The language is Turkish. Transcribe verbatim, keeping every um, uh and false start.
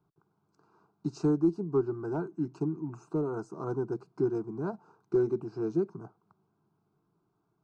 İçerideki bölünmeler ülkenin uluslararası arenadaki görevine gölge düşürecek mi?